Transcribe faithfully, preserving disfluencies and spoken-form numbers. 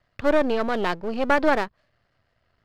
କଠୋର ନିୟମ ଲାଗୁ ହେବା ଦ୍ୱାରା